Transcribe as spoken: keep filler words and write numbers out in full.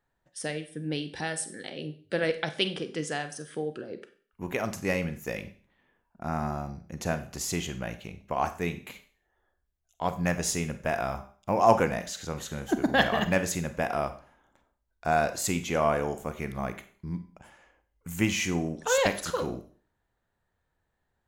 episode for me personally, but I, I think it deserves a four bloop. We'll get onto the Eamon thing um, in terms of decision making, but I think I've never seen a better. I'll, I'll go next because I'm just going to. I've never seen a better uh, C G I or fucking like m- visual oh, spectacle. Yeah, cool.